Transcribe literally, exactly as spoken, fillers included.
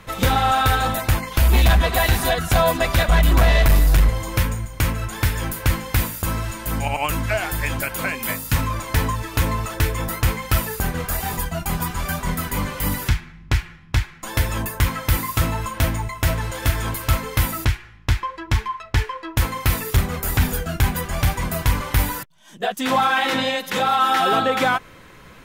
Yeah, me love the girl is wet, so make your body wet. On Air Entertainment. Dirty wine it, girl. I love the girl.